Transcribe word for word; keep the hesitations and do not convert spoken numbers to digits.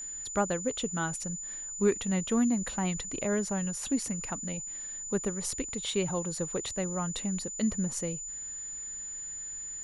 His brother Richard Marston worked an adjoining claim to the Arizona Sluicing Company, with the respected shareholders of which they were on terms of intimacy.